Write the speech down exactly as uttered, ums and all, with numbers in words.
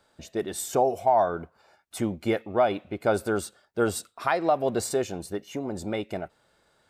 that is so hard to get right, because there's there's high level decisions that humans make in a